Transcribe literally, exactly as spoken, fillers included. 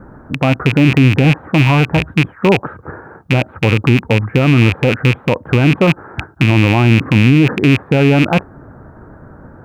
by preventing deaths from heart attacks and strokes. That's what a group of German researchers sought to answer. And on the line from Munich is Serjan At.